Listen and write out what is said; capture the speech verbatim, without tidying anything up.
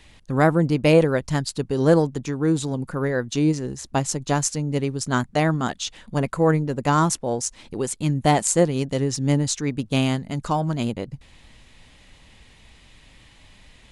The Reverend Debater attempts to belittle the Jerusalem career of Jesus by suggesting that he was not there much, when according to the Gospels, it was in that city that his ministry began and culminated.